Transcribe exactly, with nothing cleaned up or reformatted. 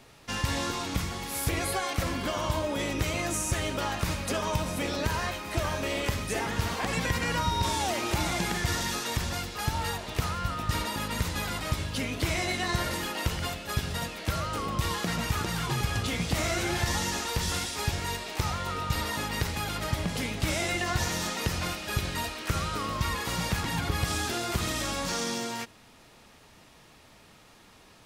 Feels like I'm going insane, but don't feel like coming down any minute all. Can't get enough. Can't get enough. Can't get enough.